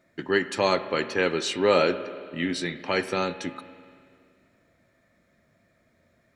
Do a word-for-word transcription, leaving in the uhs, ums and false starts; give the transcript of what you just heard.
The great talk by Tavis Rudd, Using Python to